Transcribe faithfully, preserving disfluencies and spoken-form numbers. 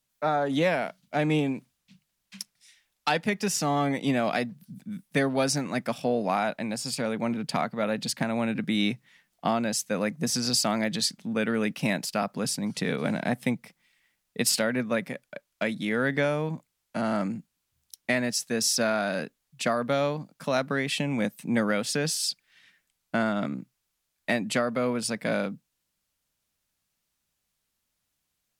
Uh, yeah, I mean, I picked a song, you know, I there wasn't like a whole lot I necessarily wanted to talk about. I just kind of wanted to be honest that like this is a song I just literally can't stop listening to. And I think it started like a year ago. Um, and it's this uh, Jarbo collaboration with Neurosis. Um, and Jarbo was like a